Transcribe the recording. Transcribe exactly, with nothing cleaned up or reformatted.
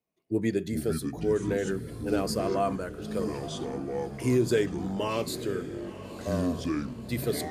will be the defensive coordinator and outside linebackers coach. He is a monster uh, defensive